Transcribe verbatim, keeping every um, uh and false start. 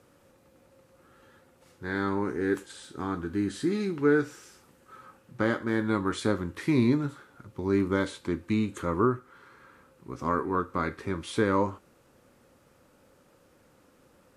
Now it's on to D C with Batman number seventeen. I believe that's the B cover with artwork by Tim Sale.